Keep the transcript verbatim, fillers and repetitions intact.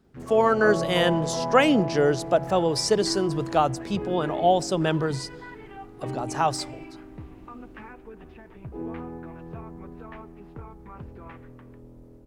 Foreigners and strangers, but fellow citizens with God's people and also members of God's household.